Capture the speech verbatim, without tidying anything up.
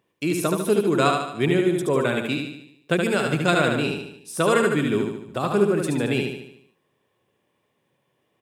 ఈ సంస్థలు కూడా వినియోగించుకోవడానికి తగిన అధికారాన్ని సవరణ బిల్లు దాఖలుపరిచిందని